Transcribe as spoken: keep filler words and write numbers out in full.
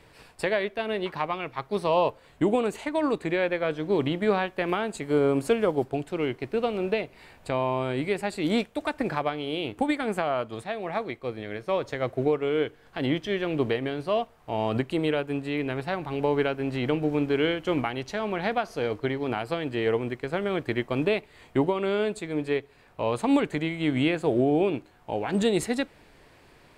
제가 일단은 이 가방을 바꾸서 요거는 새 걸로 드려야 돼가지고 리뷰할 때만 지금 쓰려고 봉투를 이렇게 뜯었는데, 저 이게 사실 이 똑같은 가방이 포비 강사도 사용을 하고 있거든요. 그래서 제가 그거를 한 일주일 정도 매면서 어, 느낌이라든지 그다음에 사용 방법이라든지 이런 부분들을 좀 많이 체험을 해봤어요. 그리고 나서 이제 여러분들께 설명을 드릴 건데, 요거는 지금 이제 어, 선물 드리기 위해서 온 어, 완전히 새 제품